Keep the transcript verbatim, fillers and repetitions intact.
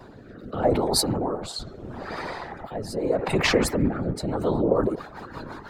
idols and worse. Isaiah pictures the mountain of the Lord